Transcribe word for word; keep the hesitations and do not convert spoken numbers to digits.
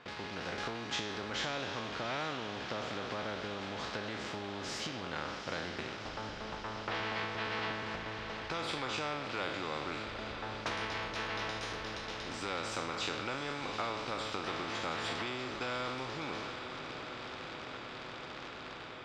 نه کوم چې د مشال همکارانو تاسو لپاره د مختلفو سیمو نه رالېږلي. تاسو مشال راډیو اورئ. زه صمد شبنم یم او تاسو ته د بلوچستان صوبې د مهمو